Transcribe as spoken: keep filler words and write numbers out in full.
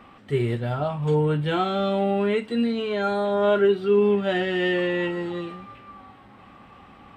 तेरा हो जाऊं इतनी आरज़ू है।